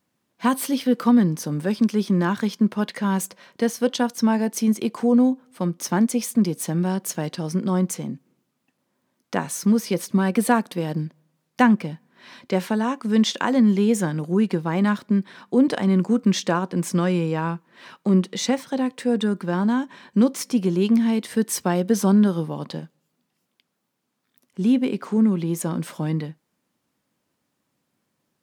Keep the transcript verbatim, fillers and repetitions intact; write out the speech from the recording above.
Herzlich willkommen zum wöchentlichen Nachrichtenpodcast des Wirtschaftsmagazins Econo vom zwanzigsten Dezember zweitausendneunzehn. Das muss jetzt mal gesagt werden. Danke. Der Verlag wünscht allen Lesern ruhige Weihnachten und einen guten Start ins neue Jahr. Und Chefredakteur Dirk Werner nutzt die Gelegenheit für zwei besondere Worte. Liebe Econo-Leser und Freunde,